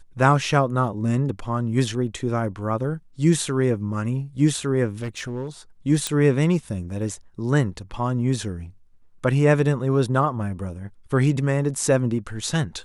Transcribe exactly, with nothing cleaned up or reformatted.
Thou shalt not lend upon usury to thy brother, usury of money, usury of victuals, usury of anything that is lent upon usury. But he evidently was not my brother, for he demanded seventy per cent.